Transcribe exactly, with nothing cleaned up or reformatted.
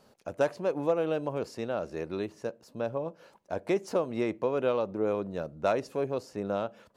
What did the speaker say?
A tak jsme uvarili mého syna a zjedli jsme ho. A keď som jej povedala druhého dňa, daj svojho syna,